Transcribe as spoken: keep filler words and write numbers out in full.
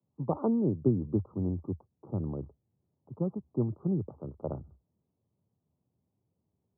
بہٕ اَننٕے بیٚیہِ بیٚٹھِ وٕنٮ۪ن کیُتھ کھٮ۪ن مٔلۍ تِکیازِ تِم چھُنہٕ یہِ پسنٛد کران